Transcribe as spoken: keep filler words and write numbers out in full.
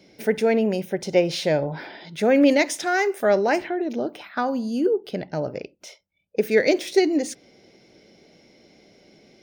for joining me for today's show. Join me next time for a lighthearted look how you can elevate. If you're interested in this